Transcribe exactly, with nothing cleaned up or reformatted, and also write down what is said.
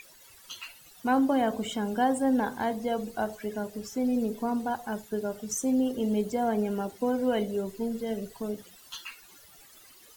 Mambo ya kushangaza na ajabu Afrika Kusini ni kwamba Afrika Kusini imejaa wanyamapori waliovunja rekodi.